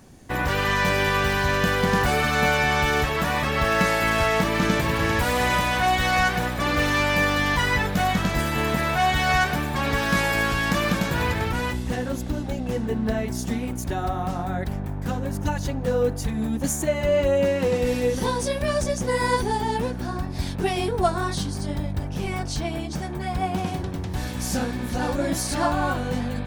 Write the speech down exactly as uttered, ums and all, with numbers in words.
Petals blooming in the night, streets dark, colors clashing, no two the same. Flowers and roses never apart, rain washes dirt but can't change the name. Sunflowers tall